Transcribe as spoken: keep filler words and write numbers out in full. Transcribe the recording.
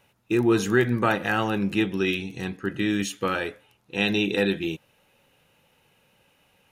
It was written by Alan Gilbey and produced by Annie Edeby.